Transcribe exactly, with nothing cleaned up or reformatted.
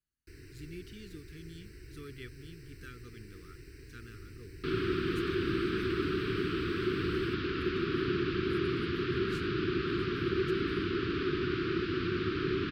जिनैथि जौथाइनि जयदेवनि गीता गोविंदआ जानो हागौ